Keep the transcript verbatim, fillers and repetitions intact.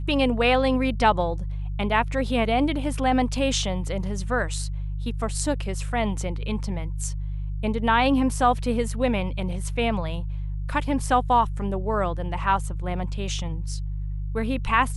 weeping and wailing redoubled, and after he had ended his lamentations and his verse, he forsook his friends and intimates, and denying himself to his women and his family, cut himself off from the world in the house of lamentations, where he passed